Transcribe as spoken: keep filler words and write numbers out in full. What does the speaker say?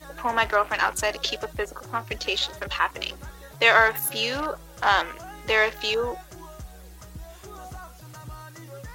pull my girlfriend outside to keep a physical confrontation from happening. There are a few, um, there are a few